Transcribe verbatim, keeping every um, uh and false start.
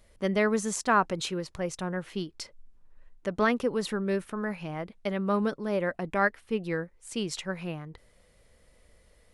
Then there was a stop and she was placed on her feet. The blanket was removed from her head, and a moment later a dark figure seized her hand.